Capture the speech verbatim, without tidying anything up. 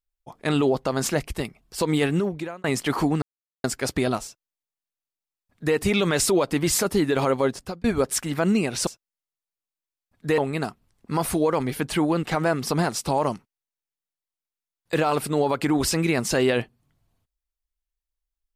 en låt av en släkting som ger noggranna instruktioner hur den ska spelas. Det är till och med så att i vissa tider har det varit tabu att skriva ner så. Det är gångerna. Man får dem i förtroende, kan vem som helst ta dem. Ralf Novak Rosengren säger: